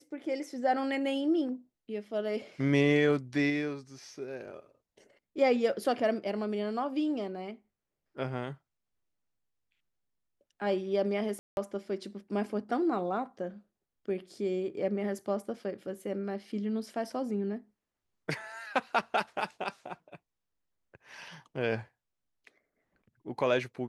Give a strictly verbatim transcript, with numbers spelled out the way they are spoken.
porque eles fizeram um neném em mim. E eu falei... Meu Deus do céu. E aí, eu... só que era, era uma menina novinha, né? Aham. Uhum. Aí a minha resposta foi tipo, mas foi tão na lata, porque a minha resposta foi, você, meu filho não se faz sozinho, né? É. O colégio